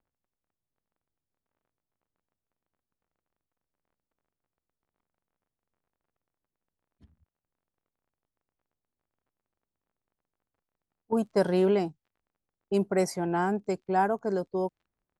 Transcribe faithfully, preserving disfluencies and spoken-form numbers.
Uy, terrible, impresionante, claro que lo tuvo